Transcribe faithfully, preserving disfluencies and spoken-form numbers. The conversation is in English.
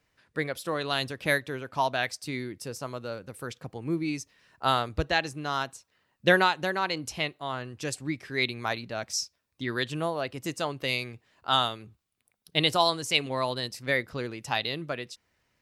bring up storylines or characters or callbacks to to some of the the first couple movies. Um, but that is not they're not they're not intent on just recreating Mighty Ducks the original. Like it's its own thing, um, and it's all in the same world and it's very clearly tied in. But it's